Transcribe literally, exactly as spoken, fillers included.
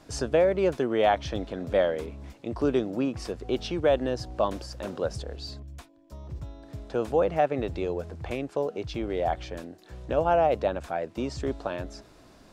The severity of the reaction can vary, including weeks of itchy redness, bumps, and blisters. To avoid having to deal with a painful, itchy reaction, know how to identify these three plants